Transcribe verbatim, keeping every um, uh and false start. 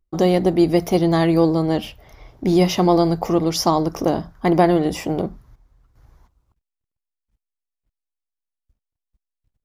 adaya da bir veteriner yollanır, bir yaşam alanı kurulur sağlıklı. Hani ben öyle düşündüm.